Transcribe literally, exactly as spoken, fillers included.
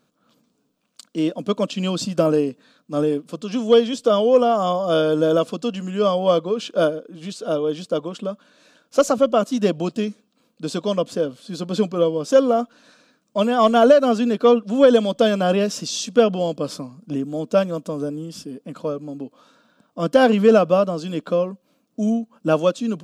Et on peut continuer aussi dans les, dans les photos. Vous voyez juste en haut, là, en, euh, la, la photo du milieu en haut à gauche, euh, juste, euh, ouais, juste à gauche, là. Ça, ça fait partie des beautés de ce qu'on observe. Je ne sais pas si on peut la voir. Celle-là, on, est, on allait dans une école. Vous voyez les montagnes en arrière, c'est super beau en passant. Les montagnes en Tanzanie, c'est incroyablement beau. On était arrivé là-bas dans une école où la voiture ne